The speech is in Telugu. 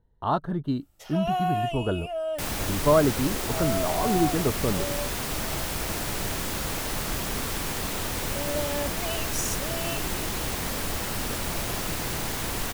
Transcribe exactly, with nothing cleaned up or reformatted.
ఆఖరికి ఇంటికి వెళ్ళిపోగలను. దీపావళికి ఒక లాంగ్ వీకెండ్ వస్తుంది.